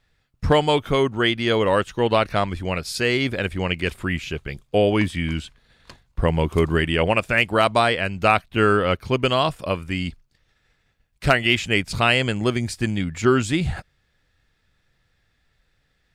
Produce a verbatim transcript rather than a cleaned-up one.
Promo code radio at art scroll dot com if you want to save and if you want to get free shipping. Always use promo code radio. I want to thank Rabbi and Doctor Uh, Klibanoff of the Congregation Eitz Chaim in Livingston, New Jersey.